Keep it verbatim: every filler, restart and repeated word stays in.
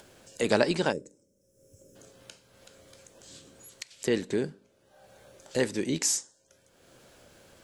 égale à Y. Tel que f de x